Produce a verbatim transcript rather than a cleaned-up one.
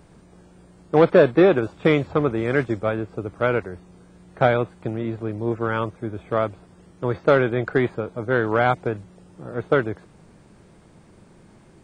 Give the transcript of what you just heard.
And what that did was change some of the energy budgets of the predators. Coyotes can easily move around through the shrubs. And we started to increase a, a very rapid, or started to